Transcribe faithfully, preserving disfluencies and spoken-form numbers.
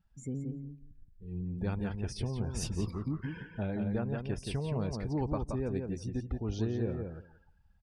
Une dernière question, merci beaucoup. Euh, une dernière question, est-ce que vous repartez avec des idées de projets euh,